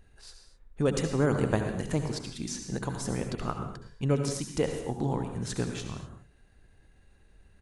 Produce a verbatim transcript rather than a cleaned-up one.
who had temporarily abandoned their thankless duties in the commissariat department in order to seek death or glory in the skirmish line.